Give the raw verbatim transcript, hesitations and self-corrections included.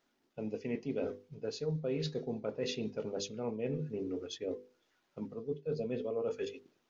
En definitiva, de ser un país que competeixi internacionalment en innovació, amb productes de més valor afegit.